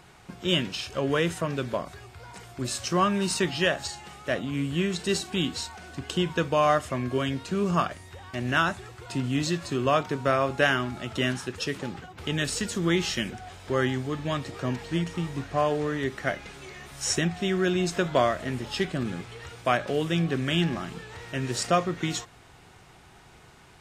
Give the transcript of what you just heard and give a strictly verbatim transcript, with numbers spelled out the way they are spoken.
inch away from the bar. We strongly suggest that you use this piece to keep the bar from going too high and not to use it to lock the bow down against the chicken leg. In a situation where you would want to completely depower your kite, simply release the bar and the chicken loop by holding the main line and the stopper piece